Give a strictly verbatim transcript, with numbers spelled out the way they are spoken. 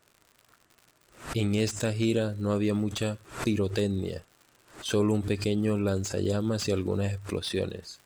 En esta gira no había mucha pirotecnia, solo un pequeño lanzallamas y algunas explosiones.